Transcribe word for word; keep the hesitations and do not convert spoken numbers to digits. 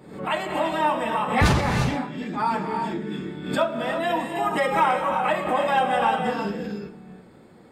भाई हो गया मेरा। जब मैंने उसको देखा तो भाई हो गया मेरा दिल।